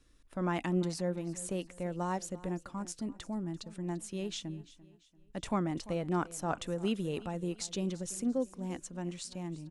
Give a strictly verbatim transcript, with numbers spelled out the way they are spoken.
For my undeserving sake, their lives had been a constant torment of renunciation, a torment they had not sought to alleviate by the exchange of a single glance of understanding.